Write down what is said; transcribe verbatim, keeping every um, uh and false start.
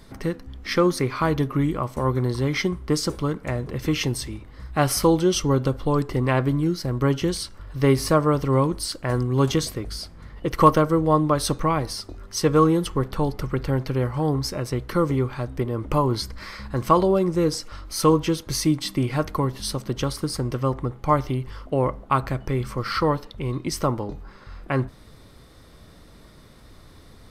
It shows a high degree of organization, discipline, and efficiency. As soldiers were deployed in avenues and bridges, they severed roads and logistics. It caught everyone by surprise. Civilians were told to return to their homes as a curfew had been imposed, and following this, soldiers besieged the headquarters of the Justice and Development Party, or A K P for short, in Istanbul, and